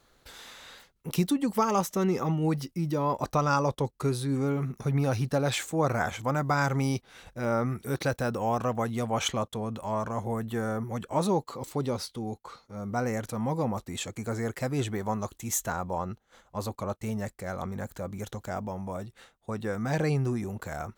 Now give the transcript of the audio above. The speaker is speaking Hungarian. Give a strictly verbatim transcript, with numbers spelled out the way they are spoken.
Ki tudjuk választani amúgy így a, a találatok közül, hogy mi a hiteles forrás? Van-e bármi ö, ötleted arra, vagy javaslatod arra, hogy, ö, hogy azok a fogyasztók, ö, beleértve magamat is, akik azért kevésbé vannak tisztában azokkal a tényekkel, aminek te a birtokában vagy, hogy ö, merre induljunk el?